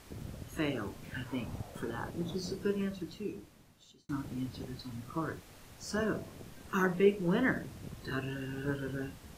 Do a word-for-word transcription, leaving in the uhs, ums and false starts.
fail, I think, for that, which is a good answer too. It's just not the answer that's on the card. So, our big winner, da da da da da da,